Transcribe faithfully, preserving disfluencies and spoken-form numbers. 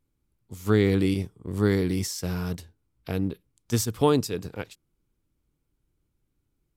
really, really sad and disappointed, actually.